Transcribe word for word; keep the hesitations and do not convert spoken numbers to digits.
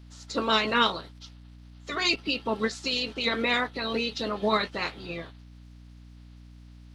to my knowledge. Three people received the American Legion Award that year.